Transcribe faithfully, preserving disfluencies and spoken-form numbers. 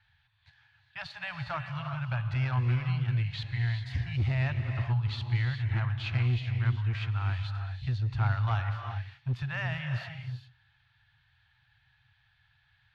Yesterday we talked a little bit about D L Moody and the experience he had with the Holy Spirit and how it changed and revolutionized his entire life. And today is